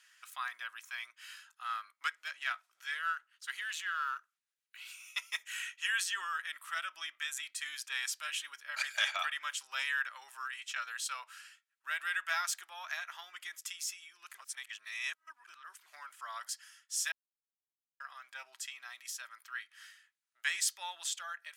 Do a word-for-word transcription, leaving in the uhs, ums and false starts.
to find everything. Um, but th- yeah, there. So here's your. Here's your incredibly busy Tuesday, especially with everything pretty much layered over each other. So, Red Raider basketball at home against T C U. Looking at Horned Frogs set on Double T ninety-seven point three. Baseball will start at